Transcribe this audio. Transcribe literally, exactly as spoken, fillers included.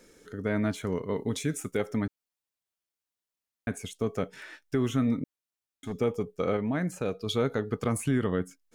Когда я начал учиться, ты автоматически что-то, ты уже вот этот mindset уже как бы транслировать.